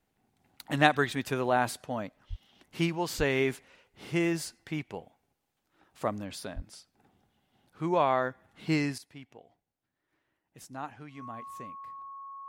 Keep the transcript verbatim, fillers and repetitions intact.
And that brings me to the last point. He will save his people from their sins. Who are his people? It's not who you might think.